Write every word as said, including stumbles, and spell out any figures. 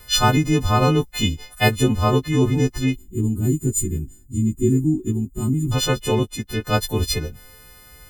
শারীদে ভারালক্ষ্মী একজন ভারতীয় অভিনেত্রী এবং গায়িকা ছিলেন, যিনি তেলুগু এবং তামিল ভাষার চলচ্চিত্রে কাজ করেছিলেন।